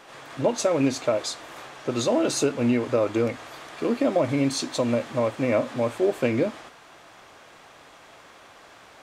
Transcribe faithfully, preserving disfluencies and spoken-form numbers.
Not so in this case. The designers certainly knew what they were doing. If you look how my hand sits on that knife now, my forefinger